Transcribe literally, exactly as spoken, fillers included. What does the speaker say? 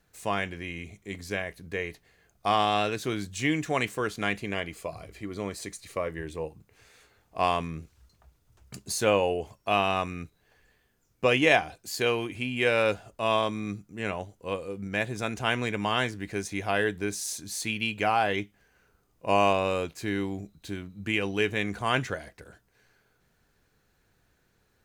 find the exact date. Uh, this was June twenty-first, nineteen ninety-five. He was only sixty-five years old. Um, so, um, but yeah, so he, uh, um, you know, uh, met his untimely demise because he hired this seedy guy, uh, to, to be a live-in contractor.